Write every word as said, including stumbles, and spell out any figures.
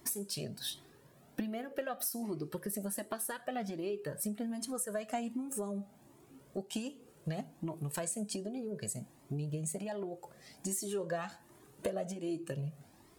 sentidos. Primeiro pelo absurdo, porque se você passar pela direita, simplesmente você vai cair num vão. O que, né, não, não faz sentido nenhum, quer dizer, ninguém seria louco de se jogar pela direita, né?